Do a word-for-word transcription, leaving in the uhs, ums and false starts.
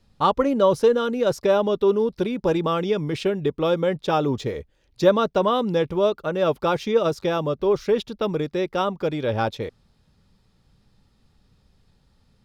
આપણી નૌસેનાની અસ્કયામતોનું ત્રિપરિમાણીય mission deployment ચાલુ છે, જેમાં તમામ નેટવર્ક અને અવકાશીય અસ્કયામતો શ્રેષ્ઠતમ રીતે કામ કરી રહ્યા છે.